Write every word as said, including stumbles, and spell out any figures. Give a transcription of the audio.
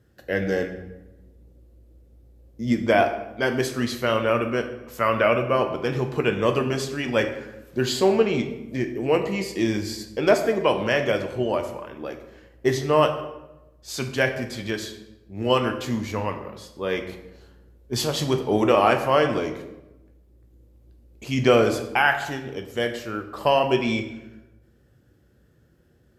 and then you, that that mystery's found out a bit, found out about, but then he'll put another mystery. Like, there's so many. One Piece is, and that's the thing about manga as a whole. I find like it's not subjected to just one or two genres. Like, especially with Oda, I find like he does action, adventure, comedy,